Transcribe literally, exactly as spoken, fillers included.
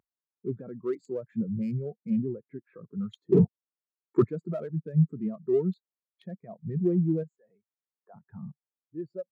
We've got a great selection of manual and electric sharpeners too. For just about everything for the outdoors, check out midway U S A dot com. This up